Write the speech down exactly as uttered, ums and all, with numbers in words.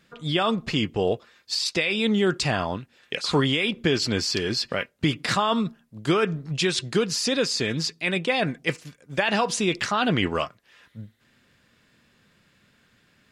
young people stay in your town, yes. create businesses, right. become good, just good citizens. And again, if that helps the economy run.